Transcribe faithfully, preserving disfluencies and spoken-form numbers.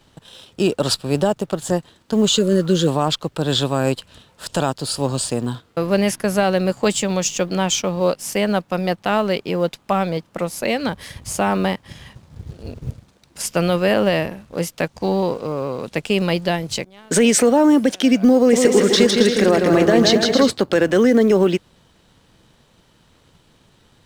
і розповідати про це, тому що вони дуже важко переживають втрату свого сина. Вони сказали, ми хочемо, щоб нашого сина пам'ятали, і от пам'ять про сина саме встановили ось таку, такий майданчик. За її словами, батьки відмовилися урочисто відкривати майданчик, просто передали на нього літ.